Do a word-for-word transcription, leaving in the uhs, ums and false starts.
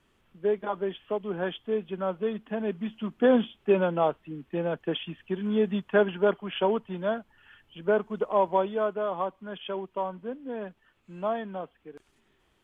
vega sed û heştê cenazeyê tenê bîst û pênc têne nasîn, têne teşhîskirin. Yê dî tev ji ber ku şewitîne, ji ber ku di avayiya de hatine şewitandin nayên naskirin.